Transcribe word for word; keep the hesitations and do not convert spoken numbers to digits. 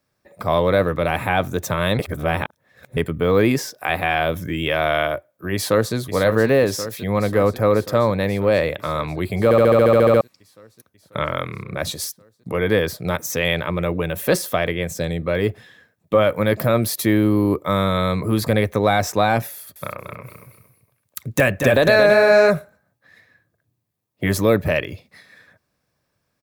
call it whatever, but I have the time because I have capabilities. I have the uh, resources, whatever it is. If you want to go toe to toe in any way, um, we can go, go, go, go, go. Um, that's just what it is. I'm not saying I'm going to win a fist fight against anybody, but when it comes to um, who's going to get the last laugh, um, da da da da. Here's Lord Petty.